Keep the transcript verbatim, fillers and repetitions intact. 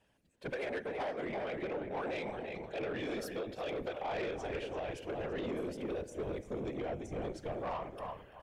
Depending on your compiler, you might get a warning and a release build telling you that I is initialized but never used, but that's the only clue that you have that something's gone wrong.